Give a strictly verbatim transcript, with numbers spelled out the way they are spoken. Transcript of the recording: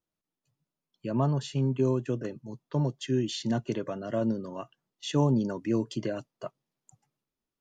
山の診療所で最も注意しなければならぬのは、小児の病気であった。